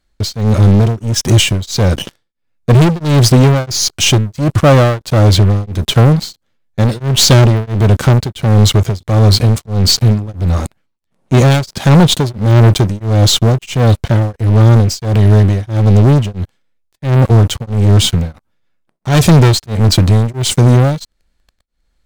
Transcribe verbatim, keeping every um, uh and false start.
on Middle East issues, said that he believes the U S should deprioritize Iran deterrence and urge Saudi Arabia to come to terms with Hezbollah's influence in Lebanon. He asked, how much does it matter to the U S what share of power Iran and Saudi Arabia have in the region ten or twenty years from now? I think those statements are dangerous for the U S